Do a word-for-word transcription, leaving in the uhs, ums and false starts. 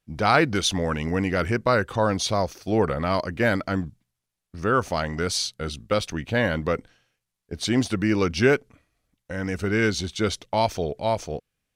died this morning when he got hit by a car in South Florida. Now, again, I'm verifying this as best we can, but it seems to be legit, and if it is, it's just awful, awful.